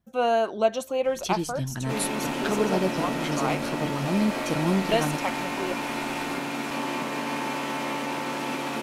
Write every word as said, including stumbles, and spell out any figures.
the legislators' efforts to reduce cases of drunk driving. This technically